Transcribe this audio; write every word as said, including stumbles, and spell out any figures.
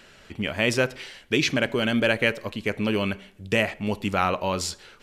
mi a helyzet, de ismerek olyan embereket, akiket nagyon demotivál az,